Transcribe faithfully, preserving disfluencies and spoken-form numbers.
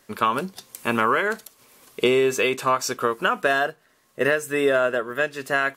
uncommon. And my rare is a Toxicroak. Not bad. It has the uh, that revenge attack